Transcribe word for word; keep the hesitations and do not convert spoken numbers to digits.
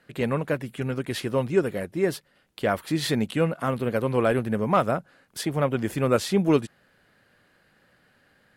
κενών κατοικιών εδώ και σχεδόν δύο δεκαετίες και αυξήσεις ενοικίων άνω των εκατό δολαρίων την εβδομάδα, σύμφωνα με τον διευθύνοντα σύμβουλο της